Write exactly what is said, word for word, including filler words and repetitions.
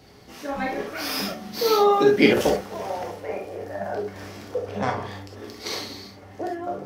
Oh, this is beautiful. Oh, man. Oh.